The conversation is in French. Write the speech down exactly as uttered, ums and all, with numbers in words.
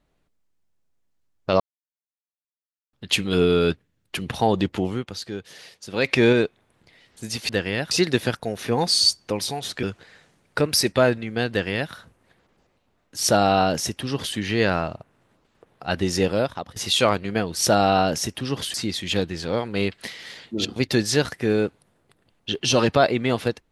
Alors, tu me, tu me prends au dépourvu parce que c'est vrai que c'est difficile derrière. Difficile de faire confiance dans le sens que, comme c'est pas un humain derrière, ça, c'est toujours sujet à, à des erreurs. Après, c'est sûr, un humain, ça, c'est toujours aussi sujet à des erreurs, mais j'ai Ouais. envie de te dire que j- j'aurais pas aimé, en fait,